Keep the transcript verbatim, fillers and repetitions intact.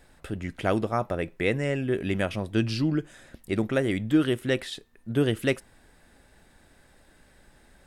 du cloud rap avec P N L, l'émergence de Joule. Et donc là, il y a eu deux réflexes, deux réflexes